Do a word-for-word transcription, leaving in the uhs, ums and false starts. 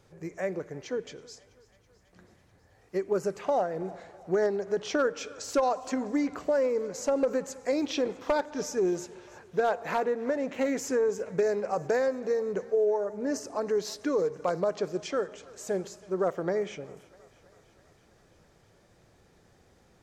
the Anglican churches. It was a time when the church sought to reclaim some of its ancient practices that had in many cases been abandoned or misunderstood by much of the church since the Reformation.